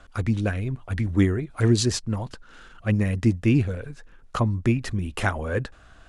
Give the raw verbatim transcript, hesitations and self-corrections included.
I be lame, I be weary, I resist not, I ne'er did thee hurt, come beat me, coward.